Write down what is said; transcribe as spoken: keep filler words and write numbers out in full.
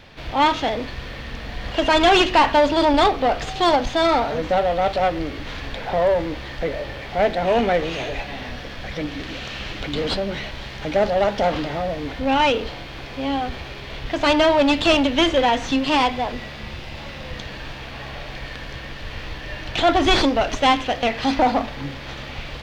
Often. Because I know you've got those little notebooks full of songs. I've got a lot of them home. Right at home I, I can produce them. I got a lot of them at home. Right, yeah. Because I know when you came to visit us, you had them. Composition books, that's what they're called.